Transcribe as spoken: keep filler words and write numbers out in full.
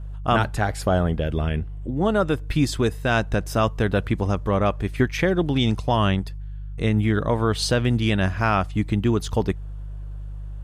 Um, Not tax filing deadline. One other piece with that that's out there that people have brought up, if you're charitably inclined and you're over seventy and a half, you can do what's called a